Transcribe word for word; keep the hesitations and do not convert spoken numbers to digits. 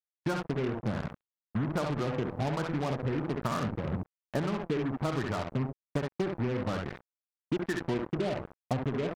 just the way it sounds. You tell Progressive how much you want to pay for car insurance, and they'll save you coverage options that fit your budget. Get your quote today at progressive